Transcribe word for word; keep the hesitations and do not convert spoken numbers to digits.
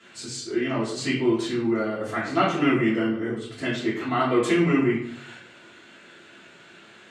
It's a, you know, it's a sequel to uh, a Frank Sinatra movie, then it was potentially a Commando two movie.